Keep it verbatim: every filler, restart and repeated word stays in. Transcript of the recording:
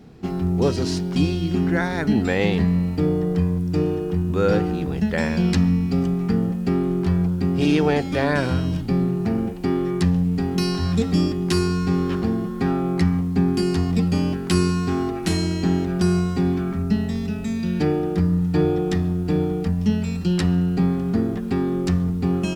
was a speedy driving man, but he went down, he went down.